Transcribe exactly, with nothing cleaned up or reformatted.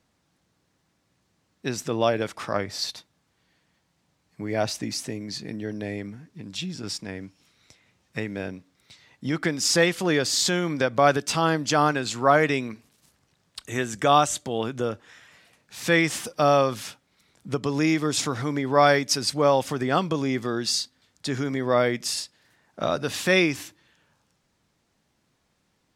is the light of Christ. We ask these things in your name, in Jesus' name. Amen. You can safely assume that by the time John is writing his gospel, the faith of the believers for whom he writes, as well for the unbelievers to whom he writes, uh, the faith